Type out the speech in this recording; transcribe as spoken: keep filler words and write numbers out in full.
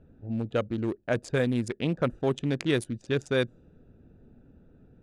Mujabilu attorneys Incorporated. Unfortunately, as we just said,